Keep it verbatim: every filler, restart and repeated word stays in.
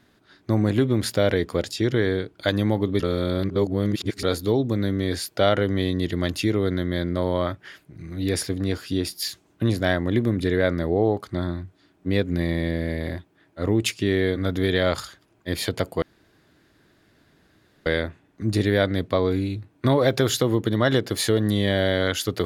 Ну, мы любим старые квартиры. Они могут быть э, долгими, раздолбанными, старыми, неремонтированными, но м, если в них есть, ну, не знаю, мы любим деревянные окна, медные ручки на дверях и все такое. Деревянные полы. Ну, это, чтобы вы понимали, это все не что-то